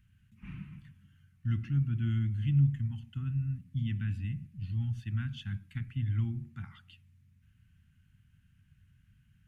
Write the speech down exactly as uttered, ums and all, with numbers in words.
Le club de Greenock Morton y est basé, jouant ses matchs à Cappielow Park.